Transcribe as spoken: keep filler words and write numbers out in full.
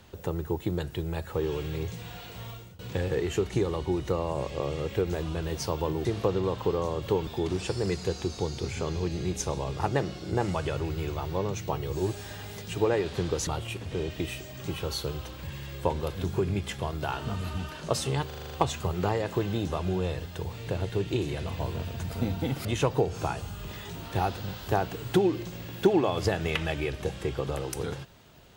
Amikor kimentünk meghajózni, és ott kialakult a, a tömegben egy szavaló színpadról, akkor a tonkórus, csak nem értettük pontosan, hogy mit szaval. Hát nem, nem magyarul nyilvánvalóan, spanyolul. És akkor lejöttünk, a Szimács kis, kisasszonyt faggattuk, hogy mit skandálnak. Azt mondja, hát azt skandálják, hogy viva muerto, tehát hogy éljen a halott. És a koppány. Tehát, tehát túl, túl a zenén megértették a darabot.